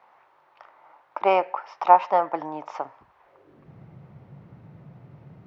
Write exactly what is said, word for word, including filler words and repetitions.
крик страшная больница